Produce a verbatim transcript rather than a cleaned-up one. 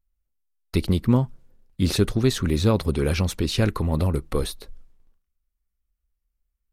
Techniquement, il se trouvait sous les ordres de l'agent spécial commandant le poste.